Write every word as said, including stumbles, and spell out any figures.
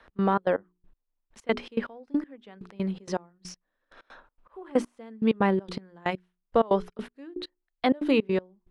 "Mother," said he, holding her gently in his arms, "who has sent me my lot in life, both of good and of evil?